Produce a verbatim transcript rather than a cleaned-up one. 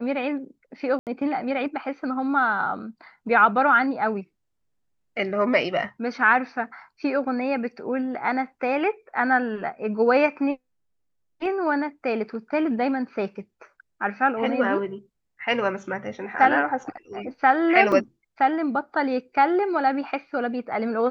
امير عيد في اغنيتين لامير عيد بحس ان هما بيعبروا عني قوي. اللي هما ايه بقى؟ مش عارفه، في اغنيه بتقول انا التالت، انا ال- جوايا اتنين وانا التالت والتالت دايما ساكت. عارفه الاغنيه حلوة دي؟ قوي دي، حلوة، ما سمعتهاش. انا انا سل... اروح اسمع الأغنية. حلوة سلم دي. سلم بطل يتكلم ولا بيحس ولا بيتألم.